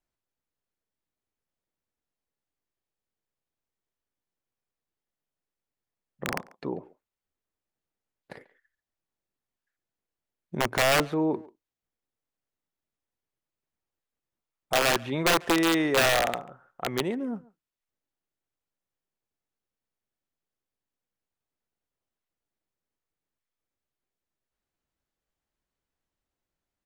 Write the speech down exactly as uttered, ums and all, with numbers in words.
Pronto. No caso, Aladdin vai ter a, a menina?